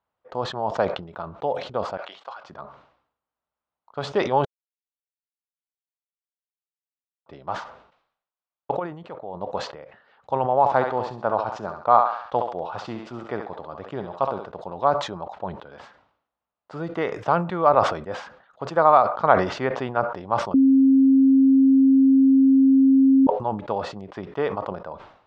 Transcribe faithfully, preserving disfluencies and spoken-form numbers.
東島正幸二冠と弘前仁八段、そしてよんています。残りに局を残してこのまま斎藤慎太郎八段がトップを走り続けることができるのかといったところが注目ポイントです。続いて残留争いです。こちらがかなり熾烈になっていますのでの見通しについてまとめておきます。